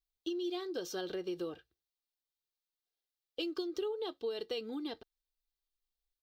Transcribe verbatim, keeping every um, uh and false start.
y mirando a su alrededor. Encontró una puerta en una